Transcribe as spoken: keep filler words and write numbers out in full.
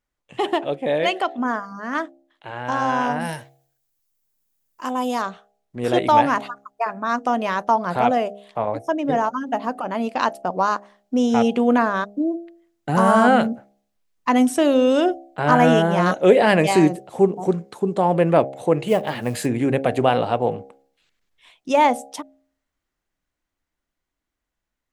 โอเคเล่นกับหมาอ่เอ่อาอะไรอ่ะมีอะไรอีกไหมคือตองอ่ะทำหลายอย่างมากตอนเนี้ยตองครับ อ่ะก็เลยอ๋อไม่ค่อยมีเวลาว่างแต่ถ้าก่อนหน้านี้ก็อาจจะแบบว่ามีครับดูหนังอ่อ่าอ่านหนังสืออ่าอะไรอย่างเงี้ย เอ้ยอ่านหนังสือ yes คุณคุณคุณตองเป็นแบบคนที่ยังอ่านหนังสืออยู่ในปัจจุบันเหรอครับผม yes ใช่